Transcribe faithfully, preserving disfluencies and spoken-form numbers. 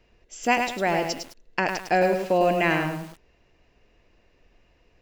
Set red at oh four now.